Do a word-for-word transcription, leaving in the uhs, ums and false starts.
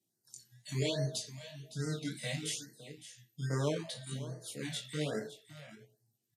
Went to the edge, blowed in fresh air.